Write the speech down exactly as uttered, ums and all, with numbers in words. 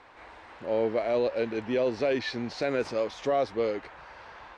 of L the Alsatian Senate of Strasbourg.